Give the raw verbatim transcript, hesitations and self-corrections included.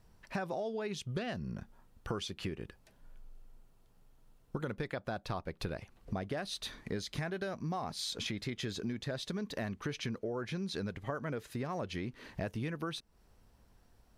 have always been persecuted? We're going to pick up that topic today. My guest is Candida Moss. She teaches New Testament and Christian origins in the Department of Theology at the University